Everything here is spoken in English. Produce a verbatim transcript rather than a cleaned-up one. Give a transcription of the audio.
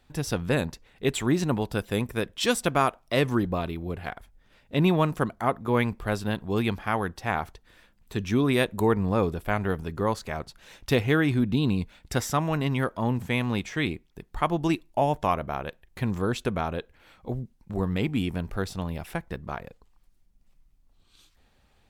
this event, it's reasonable to think that just about everybody would have. Anyone from outgoing President William Howard Taft to Juliette Gordon Low, the founder of the Girl Scouts, to Harry Houdini, to someone in your own family tree. They probably all thought about it, conversed about it, or were maybe even personally affected by it.